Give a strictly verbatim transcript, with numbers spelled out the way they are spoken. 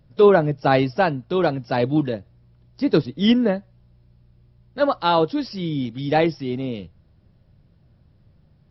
多人的财产、多人的财物呢？这都是因呢。那么后出世、未来世呢？